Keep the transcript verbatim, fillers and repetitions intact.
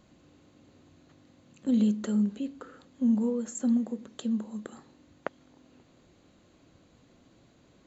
Little Big голосом губки Боба.